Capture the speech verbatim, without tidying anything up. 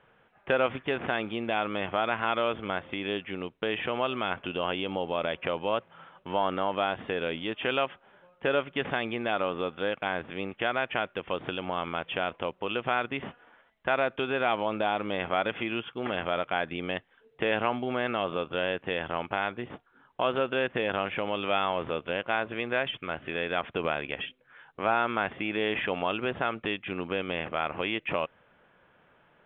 ترافیک سنگین در محور هراز مسیر جنوب به شمال محدوده‌های مبارک آباد، وانا و سرایی چلاف. ترافیک سنگین در آزادراه قزوین کرج خط فاصله محمدشهر تا پل فردیس. تردد روان در محور فیروزکوه، محور قدیم تهران بومن، آزادراه تهران پردیس، آزادراه تهران شمال و آزادراه قزوین رشت مسیر رفت و برگشت و مسیر شمال به سمت جنوب محورهای چهار